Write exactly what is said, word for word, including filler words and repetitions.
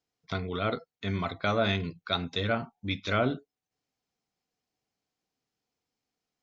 rectangular enmarcada en cantera vitral.